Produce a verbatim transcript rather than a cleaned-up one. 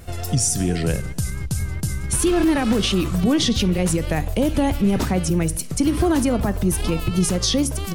и свежее. Северный рабочий больше, чем газета. Это необходимость. Телефон отдела подписки пятьдесят шесть